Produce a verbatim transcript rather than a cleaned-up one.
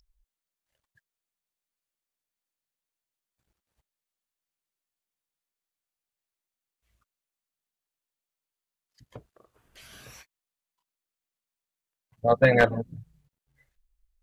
No tengas